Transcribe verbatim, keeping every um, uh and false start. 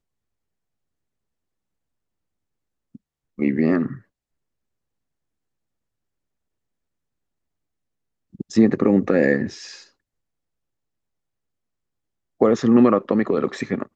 Muy bien. Siguiente pregunta es, ¿cuál es el número atómico del oxígeno?